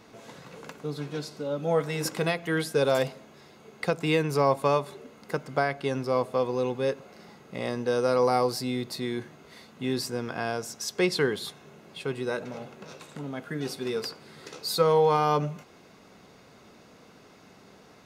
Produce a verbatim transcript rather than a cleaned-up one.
Those are just uh, more of these connectors that I cut the ends off of, cut the back ends off of a little bit, and uh, that allows you to use them as spacers. Showed you that in my, one of my previous videos. So um,